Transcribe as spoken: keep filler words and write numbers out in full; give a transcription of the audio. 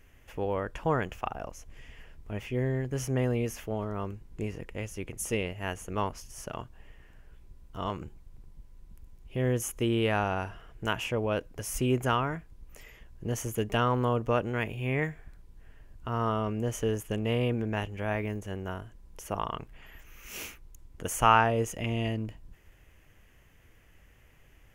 for torrent files. But if you're, this is mainly used for um, music. As you can see, it has the most. So um, here's the, uh, not sure what the seeds are. And this is the download button right here. Um, this is the name, Imagine Dragons, and the song, the size, and